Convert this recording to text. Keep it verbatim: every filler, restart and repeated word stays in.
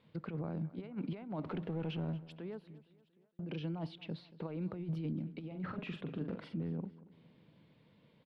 закрываю. Я, им, я ему открыто выражаю, что я злюсь, раздражена сейчас твоим поведением. И я не хочу, чтобы ты так себя вел.